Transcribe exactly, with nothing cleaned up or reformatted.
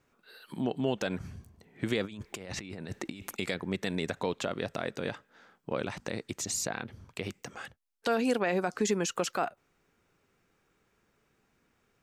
mu- muuten hyviä vinkkejä siihen, että ikään kuin miten niitä coachaavia taitoja voi lähteä itsessään kehittämään? Tuo on hirveän hyvä kysymys, koska